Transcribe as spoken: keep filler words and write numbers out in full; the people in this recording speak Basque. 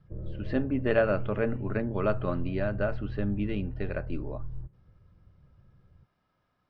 Zuzenbidera datorren hurrengo olatu handia da zuzenbide integratiboa.